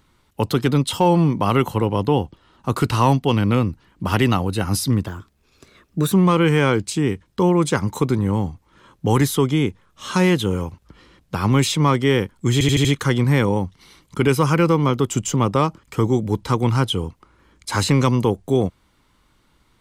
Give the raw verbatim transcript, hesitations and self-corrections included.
어떻게든 처음 말을 걸어봐도 아, 그 다음번에는 말이 나오지 않습니다. 무슨 말을 해야 할지 떠오르지 않거든요. 머릿속이 하얘져요. 남을 심하게 의식하긴 해요. 그래서 하려던 말도 주춤하다 결국 못하곤 하죠. 자신감도 없고